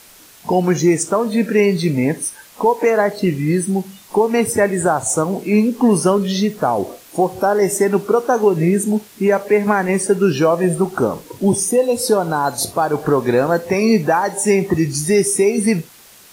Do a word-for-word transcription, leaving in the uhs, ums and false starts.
como gestão de empreendimentos, cooperativismo, comercialização e inclusão digital, fortalecendo o protagonismo e a permanência dos jovens no campo. Os selecionados para o programa têm idades entre dezesseis e